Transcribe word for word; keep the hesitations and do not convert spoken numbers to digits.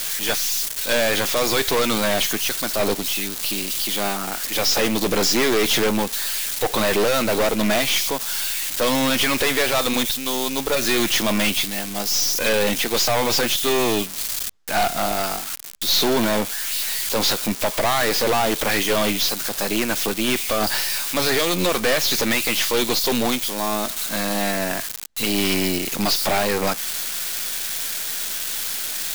Já, é, já faz oito anos, né? Acho que eu tinha comentado contigo que, que já, já saímos do Brasil, e aí tivemos um pouco na Irlanda, agora no México. Então a gente não tem viajado muito no, no Brasil ultimamente, né? Mas é, a gente gostava bastante do, a, a, do sul, né? Então, pra praia, sei lá, ir pra região aí de Santa Catarina, Floripa, uma região do Nordeste também que a gente foi e gostou muito lá, é, e umas praias lá